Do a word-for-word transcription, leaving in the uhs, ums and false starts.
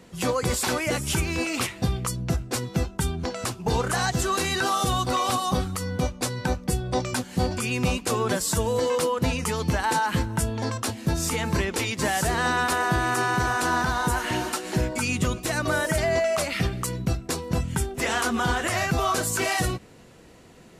Yo hoy estoy aquí, borracho y loco, y mi corazón idiota siempre brillará. Y yo te amaré, te amaré por siempre.